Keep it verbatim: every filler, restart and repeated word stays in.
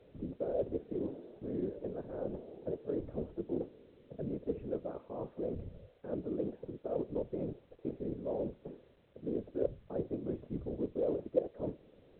but it feels smooth in the hand and it's very comfortable. And the addition of that half link and the links themselves not being particularly long means that I think most people would be able to get com-